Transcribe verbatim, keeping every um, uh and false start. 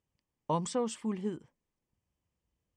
Omsorgsfuldhed